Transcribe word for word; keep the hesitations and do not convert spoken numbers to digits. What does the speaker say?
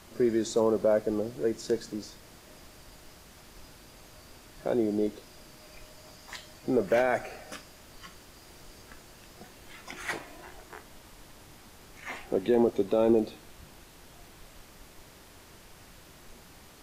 previous owner back in the late sixties. Kind of unique. In the back, again with the diamond